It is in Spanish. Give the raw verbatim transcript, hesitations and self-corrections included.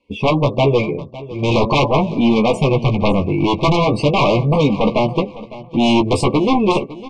yo con tal de me lo como y me va a hacer esto importante. Y después no me mencionó, es muy importante. Y me sorprendió que